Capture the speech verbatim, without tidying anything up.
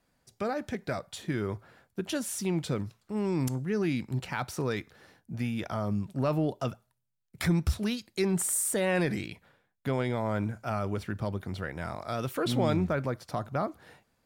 but I picked out two that just seem to mm, really encapsulate the um, level of complete insanity going on uh, with Republicans right now. Uh, the first mm. one that I'd like to talk about